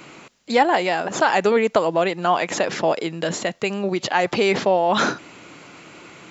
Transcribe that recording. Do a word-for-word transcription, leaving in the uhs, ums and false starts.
Yeah lah, yeah. So I don't really talk about it now except for in the setting which I pay for.